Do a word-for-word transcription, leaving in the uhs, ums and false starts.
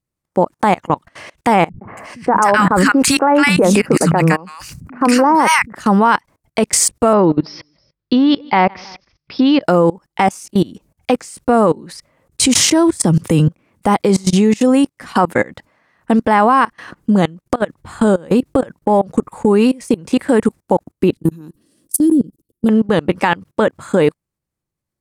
โปะแตกหรอกแต่จะเอาคำที่ใกล้เคียงที่สุดแล้วกันเนาะคำแรกคำว่า expose e x p o s e expose to show something that is usually covered มันแปลว่าเหมือนเปิดเผยเปิดโปงขุดคุ้ยสิ่งที่เคยถูกปกปิดนะคะซึ่งมันเหมือนเป็นการเปิดเผย